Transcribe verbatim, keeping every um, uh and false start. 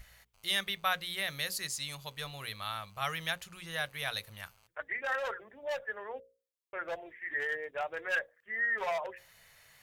A N P ပါတီရဲ့မဲဆွေစည်းရုံးဟောပြောမှုတွေမှာဘာတွေများထူးထူးခြားခြားတွေ့ရလဲခင်ဗျအဓိကတော့လူထုကကျွန်တော်တို့ပြောမှုရှိတယ်ဒါပေမဲ့ကြီးရွာ